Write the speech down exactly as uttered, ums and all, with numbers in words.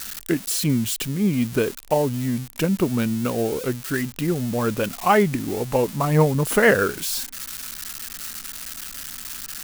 It seems to me that all you gentlemen know a great deal more than I do about my own affairs.